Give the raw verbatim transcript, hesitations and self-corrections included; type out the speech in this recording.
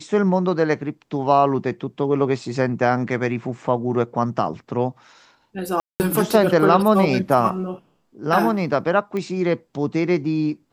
visto il mondo delle criptovalute e tutto quello che si sente anche per i fuffaguru e quant'altro, Esatto, infatti per giustamente la quello stavo moneta, pensando. la Eh, moneta per acquisire potere di